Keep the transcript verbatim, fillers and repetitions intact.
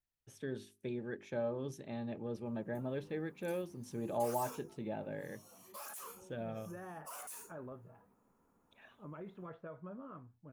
sister's favorite shows, and it was one of my grandmother's favorite shows, and so we'd all watch it together. So that I love that. Um, I used to watch that with my mom when